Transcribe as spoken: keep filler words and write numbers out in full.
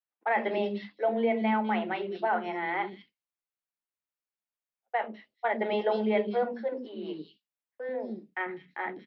มันอาจจะมีโรงเรียนแนวใหม่มาอีกหรือเปล่าไงนะแบบมันอาจจะมีโรงเรียนเพิ่มขึ้นอีกซึ่งอ่ะอ่ะ